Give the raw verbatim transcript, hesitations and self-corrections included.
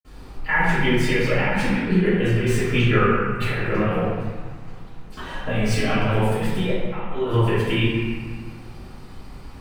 Attributes here, so attribute here is basically your character level. That means here I'm level fifty, level fifty.